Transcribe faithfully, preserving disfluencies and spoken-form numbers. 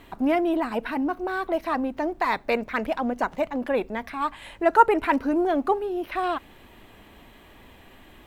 เนี่ยมีหลายพันธุ์มากๆเลยค่ะมีตั้งแต่เป็นพันธุ์ที่เอามาจากประเทศอังกฤษนะคะแล้วก็เป็นพันธุ์พื้นเมืองก็มีค่ะ